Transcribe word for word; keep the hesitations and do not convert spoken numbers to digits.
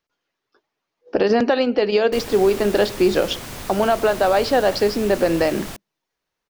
Presenta l'interior distribuït en tres pisos, amb una planta baixa d'accés independent.